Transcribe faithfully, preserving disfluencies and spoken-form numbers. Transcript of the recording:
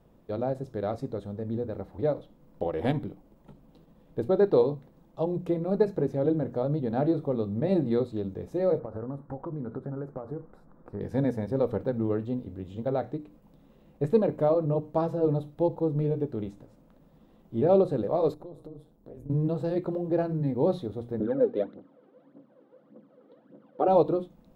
a la desesperada situación de miles de refugiados, por ejemplo. Después de todo, aunque no es despreciable el mercado de millonarios con los medios y el deseo de pasar unos pocos minutos en el espacio, que es en esencia la oferta de Blue Origin y Virgin Galactic, este mercado no pasa de unos pocos miles de turistas. Y dado los elevados costos, pues no se ve como un gran negocio sostenible en el tiempo. Para otros,